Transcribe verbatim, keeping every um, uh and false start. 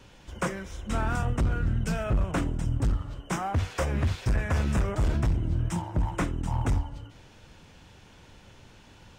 It's my window, I can't stand her.